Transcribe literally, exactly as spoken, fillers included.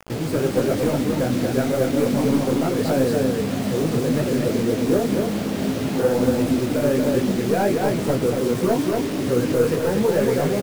de población que han reunido son muy importantes, segundo semestre de dos mil veintidós, con dificultades de conectividad y con falta de producción, sobre todo ese combo le agregamos